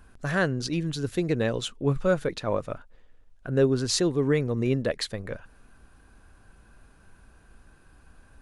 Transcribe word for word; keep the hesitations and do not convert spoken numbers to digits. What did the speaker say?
The hands, even to the fingernails, were perfect, however, and there was a silver ring on the index finger.